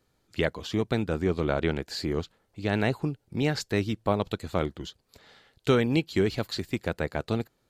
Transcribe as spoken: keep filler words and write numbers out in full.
διακόσια πενήντα δύο δολαρίων ετησίως για να έχουν μία στέγη πάνω από το κεφάλι τους. Το ενοίκιο έχει αυξηθεί κατά εκατόν